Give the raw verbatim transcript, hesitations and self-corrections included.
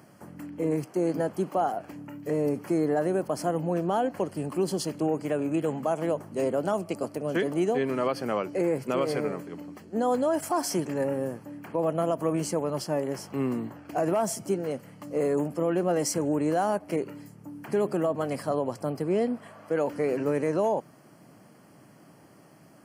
Este, una tipa eh, que la debe pasar muy mal porque incluso se tuvo que ir a vivir a un barrio de aeronáuticos, tengo ¿Sí? entendido. En una base naval. Este, una base aeronáutica. No, no es fácil eh, gobernar la provincia de Buenos Aires. Mm. Además tiene eh, un problema de seguridad que creo que lo ha manejado bastante bien, pero que lo heredó.